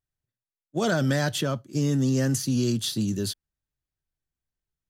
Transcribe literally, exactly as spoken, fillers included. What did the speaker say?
What a matchup in the N C H C this